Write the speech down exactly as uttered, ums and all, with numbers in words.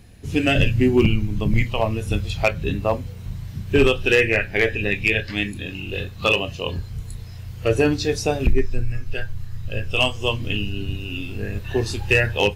شوفنا البيبول المنضمين، طبعا لسه مفيش حد انضم. تقدر تراجع الحاجات اللي هتجيلك من الطلبة ان شاء الله. فزي ما انت شايف سهل جدا ان انت تنظم الكورس بتاعك او